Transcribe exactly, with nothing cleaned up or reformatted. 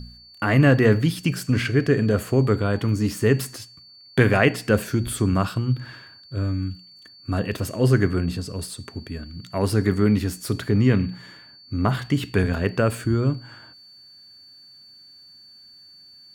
einer der wichtigsten Schritte in der Vorbereitung, sich selbst bereit dafür zu machen, ähm, mal etwas Außergewöhnliches auszuprobieren, Außergewöhnliches zu trainieren. Mach dich bereit dafür,